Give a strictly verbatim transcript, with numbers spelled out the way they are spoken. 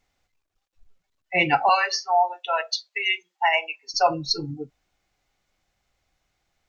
Eine Ausnahme dazu bilden einige Samsung-Modelle.